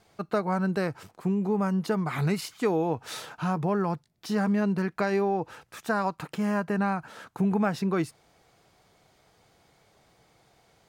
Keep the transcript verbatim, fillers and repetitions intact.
었다고 하는데 궁금한 점 많으시죠? 아, 뭘 어찌하면 될까요? 투자 어떻게 해야 되나 궁금하신 거 있...